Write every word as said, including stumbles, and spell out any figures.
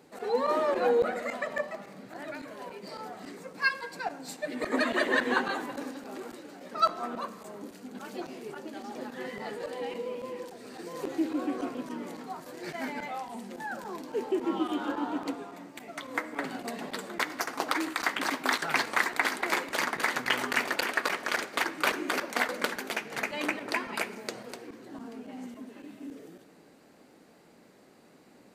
It's a pound of touch.